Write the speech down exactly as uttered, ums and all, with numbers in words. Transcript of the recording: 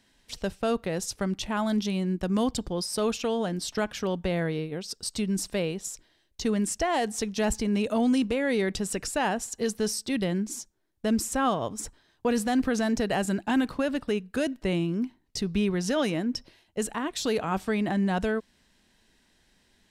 the focus from challenging the multiple social and structural barriers students face to instead suggesting the only barrier to success is the students themselves. What is then presented as an unequivocally good thing to be resilient is actually offering another